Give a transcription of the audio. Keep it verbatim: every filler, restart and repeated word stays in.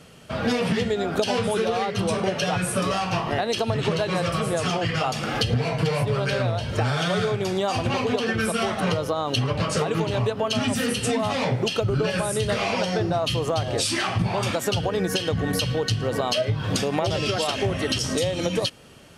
Mimi ni kama mmoja wa watu wa Bobak. Yaani kama niko ndani ya timu ya Bobak. Sio unaelewa? Kwa hiyo ni unyama, nimekuja kumsupport brother wangu. Aliponiambia bwana anafungua duka Dodoma nini na ninapenda aso zake. Kwa nikasema kwa nini nisiende kumsupport brother wangu? Ndio maana nilikuwa support. Yeah, nimetoa